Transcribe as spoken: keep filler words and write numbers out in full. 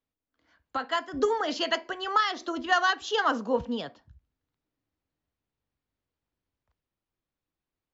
Пока ты думаешь, я так понимаю, что у тебя вообще мозгов нет.